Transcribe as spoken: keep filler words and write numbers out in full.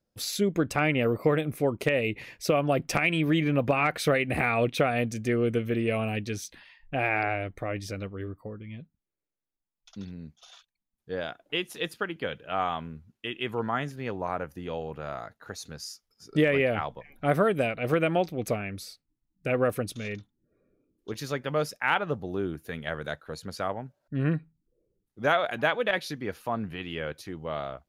super tiny. I record it in four K, so I'm like tiny reading a box right now trying to do the video, and I just uh probably just end up re-recording it. Mm-hmm. Yeah, it's it's pretty good. Um, it, it reminds me a lot of the old uh Christmas yeah like, yeah album. I've heard that. I've heard that multiple times. That reference made, which is like the most out of the blue thing ever. That Christmas album. Mm-hmm. That that would actually be a fun video to uh